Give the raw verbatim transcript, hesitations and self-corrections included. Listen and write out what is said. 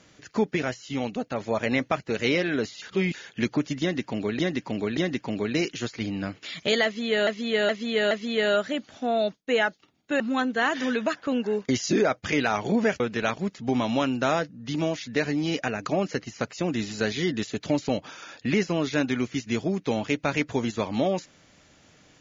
Cette coopération doit avoir un impact réel sur le quotidien des Congoliens, des Congoliens, des Congolais. Jocelyne. Et la vie, la vie, la vie, la vie reprend peu à peu Mwanda dans le Bas-Congo. Et ce, après la rouverture de la route Boma-Mwanda dimanche dernier à la grande satisfaction des usagers de ce tronçon. Les engins de l'Office des routes ont réparé provisoirement